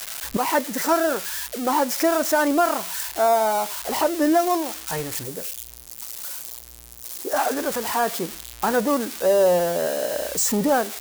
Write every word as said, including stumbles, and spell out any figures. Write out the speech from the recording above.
ما حد تكرر ما حد تكرر ثاني مرة. آه الحمد لله والله. هاي ناس بدر يا حضرة الحاكم، أنا دول آه السودان